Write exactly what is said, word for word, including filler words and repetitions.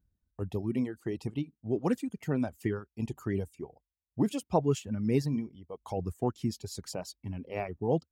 are diluting your creativity? Well, what if you could turn that fear into creative fuel? We've just published an amazing new ebook called The Four Keys to Success in an A I World,